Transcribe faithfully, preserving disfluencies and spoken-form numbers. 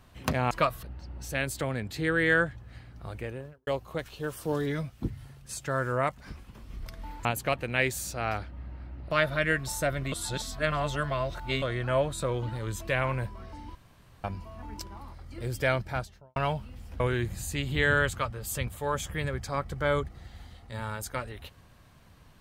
Uh, it's got sandstone interior. I'll get in real quick here for you. Start her up. Uh, it's got the nice uh, five hundred seventy Zenhauser, you know, so it was down. Um, it was down past Toronto. So you can see here, it's got the Sync four screen that we talked about. Uh, it's got the